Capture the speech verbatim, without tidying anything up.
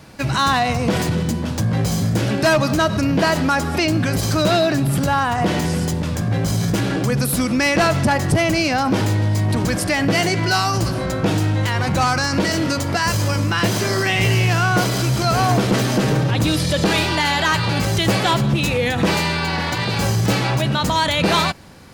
If I, there was nothing that my fingers couldn't slice. With a suit made of titanium to withstand any blows, and a garden in the back where my geranium could grow. I used to dream that I could disappear with my body gone.